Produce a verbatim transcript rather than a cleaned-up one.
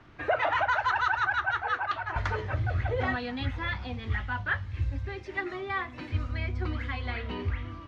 La mayonesa en la papa. Estoy, chicas, media, me he hecho mi highlighter.